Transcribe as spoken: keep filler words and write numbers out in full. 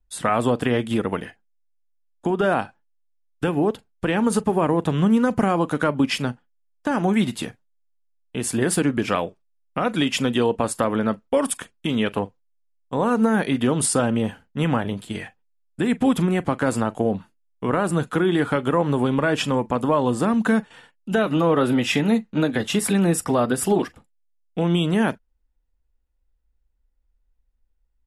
Сразу отреагировали. «Куда?» «Да вот, прямо за поворотом, но не направо, как обычно. Там увидите». И слесарь убежал. «Отлично, дело поставлено. Порцк и нету». «Ладно, идем сами, не маленькие. Да и путь мне пока знаком. В разных крыльях огромного и мрачного подвала замка давно размещены многочисленные склады служб. У меня